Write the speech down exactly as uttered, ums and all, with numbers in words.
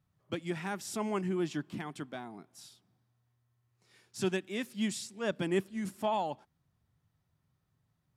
but you have someone who is your counterbalance. So that if you slip and if you fall,